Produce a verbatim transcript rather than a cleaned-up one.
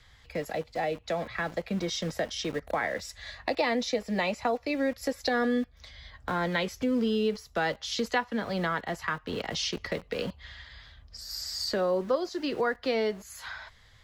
because I, I don't have the conditions that she requires. Again, she has a nice healthy root system, uh, nice new leaves, but she's definitely not as happy as she could be. So those are the orchids